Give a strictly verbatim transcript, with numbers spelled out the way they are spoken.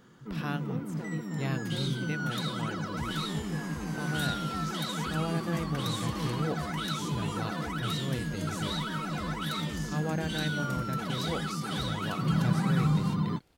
พังอย่างดีได้ไหมประมาณนี้เพราะว่า変わらないものだけを今は数えている変わらないものだけを今は数えている